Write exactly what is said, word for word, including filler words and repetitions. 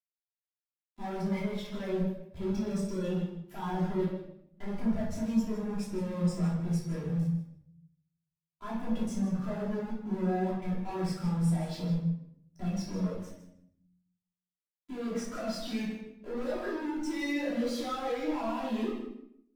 I was met with great P T S D, fatherhood, and the complexities of an experience like this room. I think it's an incredible, raw and honest conversation. Thanks, Felix. Felix Kostyuk, welcome to the show. How are you?